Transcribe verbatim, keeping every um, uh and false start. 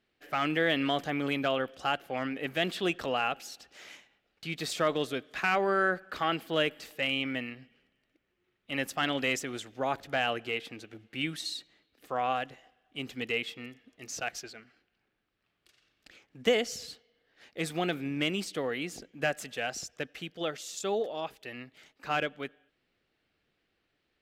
founder and multi-million dollar platform eventually collapsed due to struggles with power, conflict, fame, and in its final days, it was rocked by allegations of abuse, fraud, intimidation, and sexism. This is one of many stories that suggest that people are so often caught up with